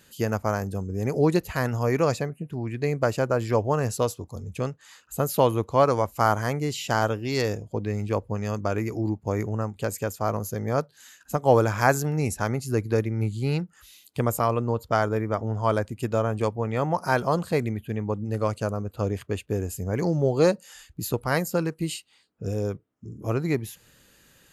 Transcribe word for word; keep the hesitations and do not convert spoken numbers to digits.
که یه نفر انجام بده. یعنی اوج تنهایی رو قشنگ میتونی تو وجود این بشر در ژاپن احساس بکنی، چون اصلا سازوکار و فرهنگ شرقی خود این ژاپنی‌ها برای اروپایی، اونم کسی که از فرانسه میاد، اصلا قابل هضم نیست. همین چیزایی که داریم میگیم که مثلا حالا نوت برداری و اون حالتی که دارن ژاپنی‌ها، ما الان خیلی میتونیم با نگاه کردن به تاریخ بهش برسیم، ولی اون موقع بیست و پنج سال پیش، آره دیگه بیست